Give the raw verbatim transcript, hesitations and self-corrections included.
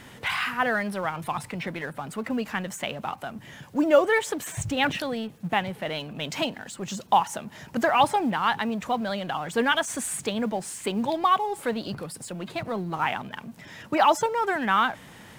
patterns around F O S contributor funds? What can we kind of say about them? We know they're substantially benefiting maintainers, which is awesome. But they're also not, I mean, twelve million dollars. They're not a sustainable single model for the ecosystem. We can't rely on them. We also know they're not